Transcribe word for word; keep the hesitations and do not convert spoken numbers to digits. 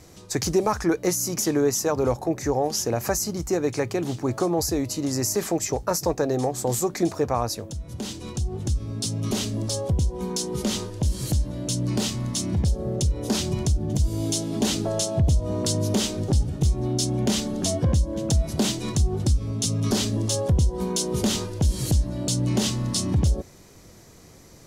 Ce qui démarque le S X et le S R de leurs concurrents, c'est la facilité avec laquelle vous pouvez commencer à utiliser ces fonctions instantanément sans aucune préparation.